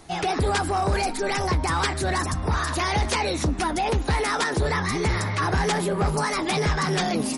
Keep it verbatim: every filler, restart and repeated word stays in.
Charo chari chupa ven fana bansura bana abano chupa fuera fena banos